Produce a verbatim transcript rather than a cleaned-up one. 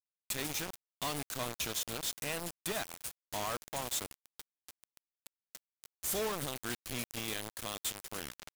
mutation, unconsciousness, and death are possible. four hundred p p m concentrate.